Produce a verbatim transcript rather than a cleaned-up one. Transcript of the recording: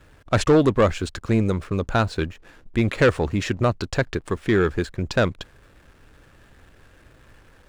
I stole the brushes to clean them from the passage, being careful he should not detect it for fear of his contempt.